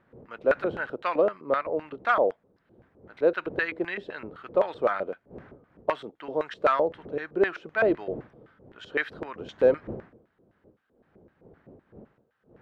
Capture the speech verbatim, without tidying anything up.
met letters en getallen, maar om de taal, met letterbetekenis en getalswaarde, als een toegangstaal tot de Hebreeuwse Bijbel, de schriftgeworden stem